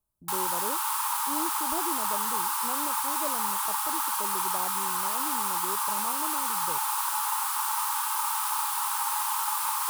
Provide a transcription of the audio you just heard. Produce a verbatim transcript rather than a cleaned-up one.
ದೇವರೇ, ಈ ಶುಭ ದಿನದಂದು ನನ್ನ ಕೂದಲನ್ನು ಕತ್ತರಿಸಿಕೊಳ್ಳುವುದಾಗಿ ನಾನು ನಿನಗೆ ಪ್ರಮಾಣ ಮಾಡಿದ್ದೆ.